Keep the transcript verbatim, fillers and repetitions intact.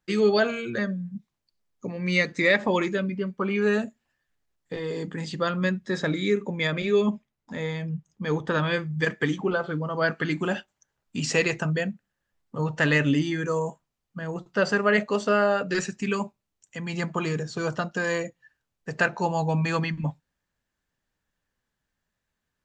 Digo, igual, em, como mi actividad favorita en mi tiempo libre, eh, principalmente salir con mis amigos. Em, me gusta también ver películas, soy bueno para ver películas y series también. Me gusta leer libros, me gusta hacer varias cosas de ese estilo en mi tiempo libre. Soy bastante de, de estar como conmigo mismo.